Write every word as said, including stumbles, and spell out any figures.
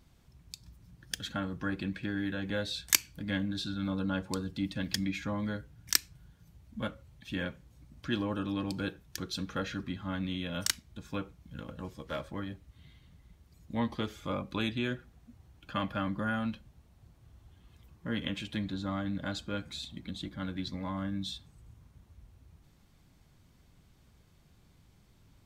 It's kind of a break-in period, I guess. Again, this is another knife where the detent can be stronger. But if you preload it a little bit, put some pressure behind the uh, the flip, it'll, it'll flip out for you. Wharncliffe uh, blade here, compound ground. Very interesting design aspects. You can see kind of these lines.